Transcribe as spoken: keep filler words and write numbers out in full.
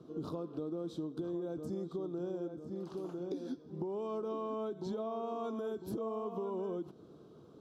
میخواد داداشو غیرتی کنه، برو جان تو بود